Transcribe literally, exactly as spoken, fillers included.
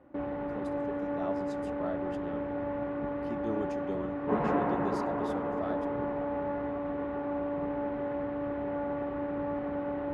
close to fifty thousand subscribers now. Keep doing what you're doing. Make sure you give this episode a five